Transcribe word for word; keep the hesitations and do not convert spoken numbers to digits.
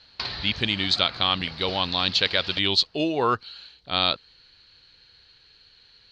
the penny news dot com. You can go online, check out the deals, or uh,